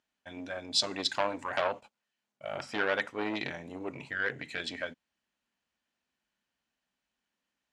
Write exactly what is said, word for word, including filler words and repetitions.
and then somebody's calling for help, uh, theoretically, and you wouldn't hear it because you had